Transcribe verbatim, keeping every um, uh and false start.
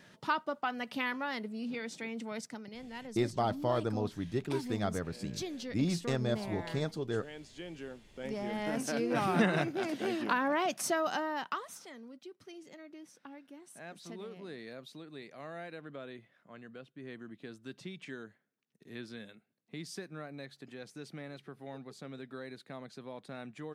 pop up on the camera, and if you hear a strange voice coming in, that is It's by far Michael the most ridiculous Evans, thing I've ever seen. Ginger These M Fs will cancel their... Transginger. Thank yes, you. Yes, you are. Thank you. All right. So, uh, Austin, would you please introduce our guest Absolutely. Today? Absolutely. All right, everybody, on your best behavior, because the teacher is in. He's sitting right next to Jess. This man has performed with some of the greatest comics of all time. George